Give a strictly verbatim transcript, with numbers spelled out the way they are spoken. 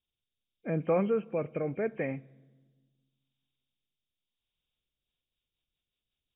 Entonces, por trompete.